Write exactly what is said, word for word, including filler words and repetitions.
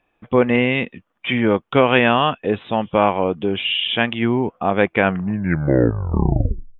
Japonais tuent Coréens et s'emparent de Chungju avec un minimum.